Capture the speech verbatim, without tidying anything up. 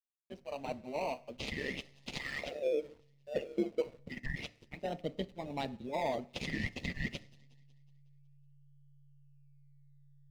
This one on my blog. I gotta put this one on my blog.